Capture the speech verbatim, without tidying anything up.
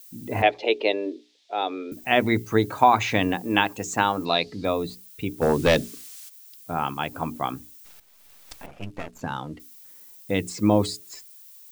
have taken um, every precaution not to sound like those people that um, I come from. I hate that sound. It's most